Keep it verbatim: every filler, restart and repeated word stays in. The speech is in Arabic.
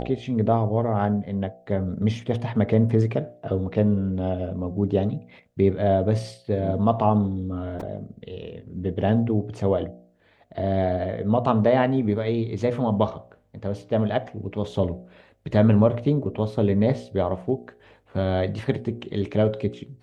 كيتشنج ده عبارة عن إنك مش بتفتح مكان فيزيكال أو مكان آه، موجود يعني. بيبقى بس آه، مطعم آه، ببراند وبتسوق له. آه، المطعم ده يعني بيبقى إيه زي في مطبخك، أنت بس بتعمل أكل وتوصله، بتعمل ماركتينج وتوصل للناس بيعرفوك. فدي فكرة الكلاود كيتشن.